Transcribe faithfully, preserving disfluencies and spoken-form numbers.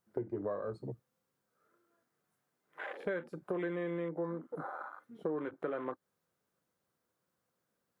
teki vaasan. Se, että se tuli niin, niin kuin suunnittelematta.